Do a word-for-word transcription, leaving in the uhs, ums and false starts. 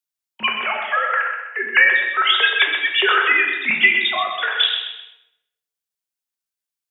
Advanced Perception Security is seeking sponsors.